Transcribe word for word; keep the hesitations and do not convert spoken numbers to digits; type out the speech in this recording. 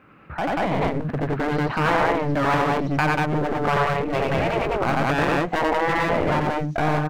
pregnant for the first time, so I was, I was going, like, I was, uh,